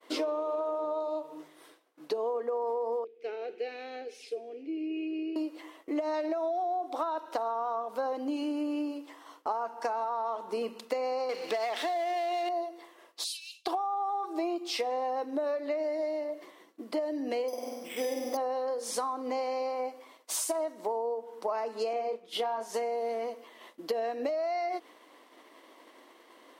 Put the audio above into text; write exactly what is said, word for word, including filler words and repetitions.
Dans l'automne d'un son lit, le l'ombre veni a cardipte bere, strovice mele, de mes jeunes années, c'est vos poyets jazzés, de mes